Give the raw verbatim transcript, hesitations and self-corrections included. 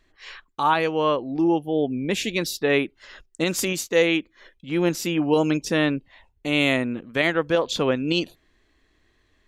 Iowa, Louisville, Michigan State, N C State, U N C, Wilmington, and Vanderbilt. So a neat